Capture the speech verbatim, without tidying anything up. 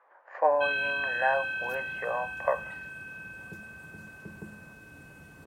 Fall in love with your purse.